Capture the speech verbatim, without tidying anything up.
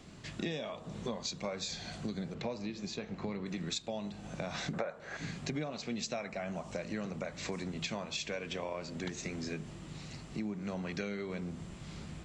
Yeah, well, I suppose looking at the positives, the second quarter we did respond. Uh, but to be honest, when you start a game like that, you're on the back foot and you're trying to strategise and do things that you wouldn't normally do. And